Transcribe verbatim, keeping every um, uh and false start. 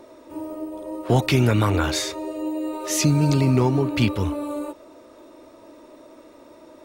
walking among us, seemingly normal people.